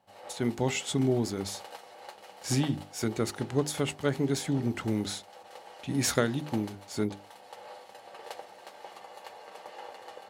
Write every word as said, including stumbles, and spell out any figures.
aus dem Busch zu Moses. Sie sind das Geburtsversprechen des Judentums. Die Israeliten sind